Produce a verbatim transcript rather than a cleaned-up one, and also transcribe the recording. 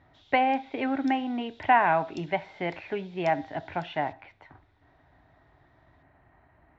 Beth yw'r meini prawf i fesur llwyddiant y prosiect?